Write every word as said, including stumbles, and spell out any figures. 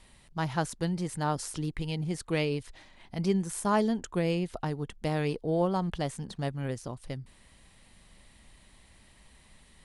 My husband is now sleeping in his grave, and in the silent grave I would bury all unpleasant memories of him.